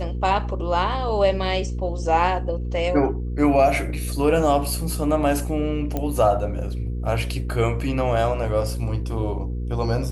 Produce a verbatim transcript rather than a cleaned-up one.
acampar por lá ou é mais pousada, hotel? Eu, eu acho que Florianópolis funciona mais com pousada mesmo. Acho que camping não é um negócio muito, pelo menos